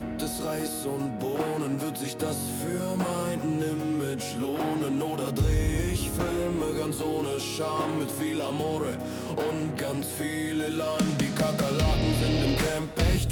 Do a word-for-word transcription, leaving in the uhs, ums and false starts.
des Reis und Bohnen. Wird sich das für mein Image lohnen? Oder dreh ich Filme ganz ohne Scham mit viel Amore und ganz viel Elan? Die Kakerlaken sind im Camp echt